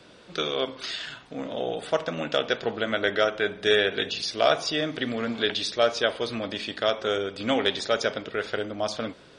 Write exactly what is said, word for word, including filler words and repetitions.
O, foarte multe alte probleme legate de legislație. În primul rând, legislația a fost modificată, din nou, legislația pentru referendum, astfel